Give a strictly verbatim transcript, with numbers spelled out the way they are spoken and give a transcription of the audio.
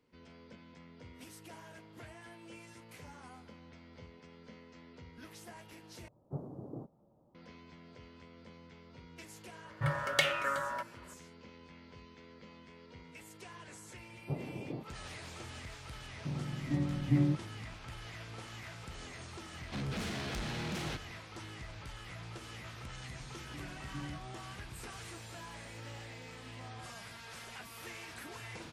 He's got a brand new car. Looks like a jet. It's got seats. It's got a C D.